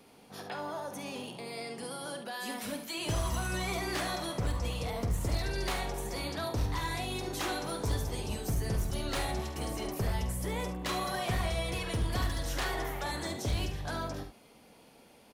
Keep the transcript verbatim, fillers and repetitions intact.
All day and goodbye. You put the over in love, put the X in next. Ain't no I in trouble, just the you since we met. Cause you're toxic, boy, I ain't even gotta try to find the G. Oh.